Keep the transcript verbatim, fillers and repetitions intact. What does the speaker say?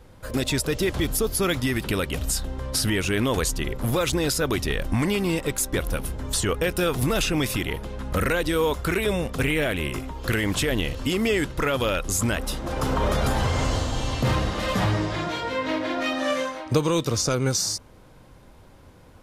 На частоте пятьсот сорок девять килогерц. Свежие новости, важные события, мнения экспертов. Все это в нашем эфире. Радио Крым Реалии. Крымчане имеют право знать. Доброе утро, Самис.